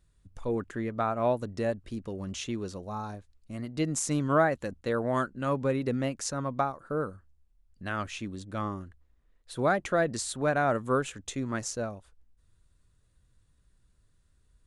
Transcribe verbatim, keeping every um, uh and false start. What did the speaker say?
poetry about all the dead people when she was alive, and it didn't seem right that there weren't nobody to make some about her. Now she was gone, so I tried to sweat out a verse or two myself.